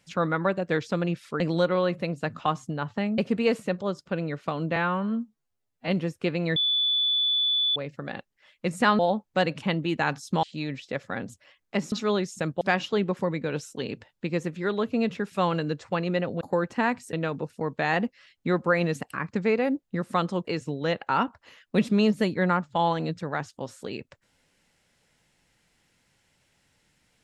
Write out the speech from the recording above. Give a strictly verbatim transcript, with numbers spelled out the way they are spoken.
to remember that there's so many free, like literally things that cost nothing. It could be as simple as putting your phone down and just giving your away from it. It sounds small, but it can be that small, huge difference. It's really simple, especially before we go to sleep, because if you're looking at your phone in the twenty minute cortex and know before bed, your brain is activated, your frontal is lit up, which means that you're not falling into restful sleep.